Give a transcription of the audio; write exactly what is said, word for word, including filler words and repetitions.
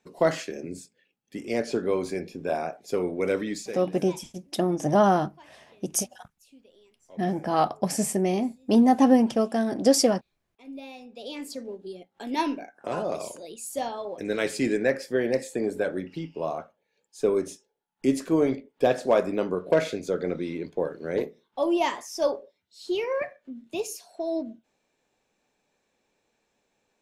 questions, the answer goes into that. So whatever you say. とブリジット・ジョーンズが一番 to the answer. なんかおすすめ。みんな多分共感、女子は And then the answer will be a, a number, Oh. obviously. So And then I see the next, very next thing is that repeat block. So it's, it's going, that's why the number of questions are going to be important, right? oh yeah, so here this whole